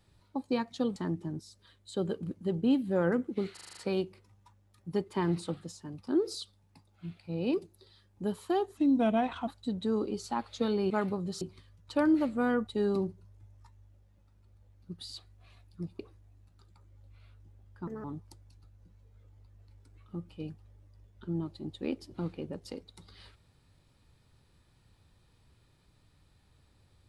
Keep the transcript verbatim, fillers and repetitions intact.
of the actual sentence. So the, the be verb will take the tense of the sentence. Okay. The third thing that I have to do is actually verb of the turn the verb to, oops, okay. Come on. Okay, I'm not into it. Okay, that's it.